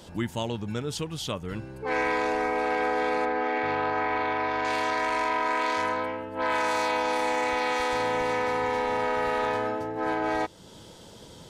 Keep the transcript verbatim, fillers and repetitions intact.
We follow the Minnesota Southern